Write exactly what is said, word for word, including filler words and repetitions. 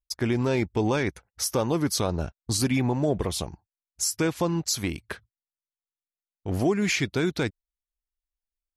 Скалена и пылает, становится она зримым образом. Стефан Цвейг. Волю считают